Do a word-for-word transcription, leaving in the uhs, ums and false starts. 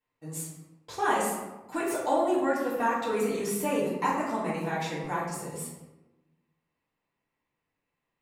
Plus, Quince only works with factories that use safe, ethical manufacturing practices.